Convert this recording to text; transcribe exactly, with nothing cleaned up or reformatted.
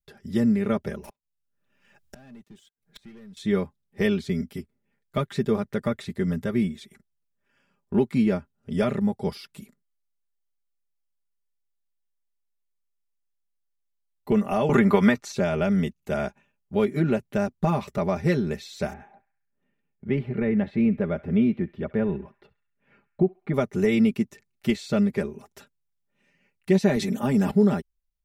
Jenni Rapelo. Äänitys Silensio, Helsinki, kaksituhattakaksikymmentäviisi. Lukija Jarmo Koski. Kun aurinko metsää lämmittää, voi yllättää paahtava hellesää. Vihreinä siintävät niityt ja pellot. Kukkivat leinikit, kissan kellot. Kesäisin aina hunaja